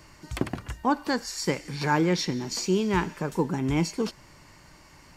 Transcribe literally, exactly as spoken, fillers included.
Otac se žaljaše na sina kako ga ne sluša